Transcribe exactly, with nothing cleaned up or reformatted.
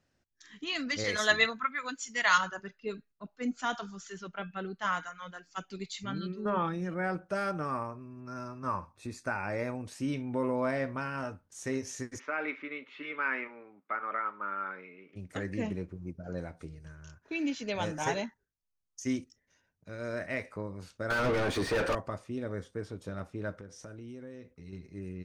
Io invece Eh non sì. l'avevo proprio considerata perché ho pensato fosse sopravvalutata, no? Dal fatto che ci vanno No, in tutti. realtà no, n- no, ci sta, è un simbolo, eh, ma se, se sali fino in cima è un panorama i- Ok, incredibile, quindi vale la pena. quindi ci devo Eh, se- andare. sì, eh, ecco, sperando che non ci sia troppa fila, perché spesso c'è la fila per salire e,